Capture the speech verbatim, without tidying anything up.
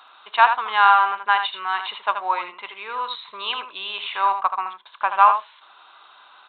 Сейчас у меня назначено часовое интервью с ним и еще, как он сказал,